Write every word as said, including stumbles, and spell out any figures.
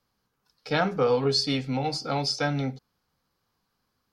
Campbell received Most Outstanding Player.